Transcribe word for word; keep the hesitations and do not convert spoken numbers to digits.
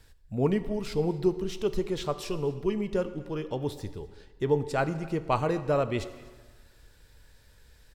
মণিপুর সমুদ্রপৃষ্ঠ থেকে সাতশো নব্বই মিটার উপরে অবস্থিত এবং চারিদিকে পাহাড়ের দ্বারা বেষ্টিত।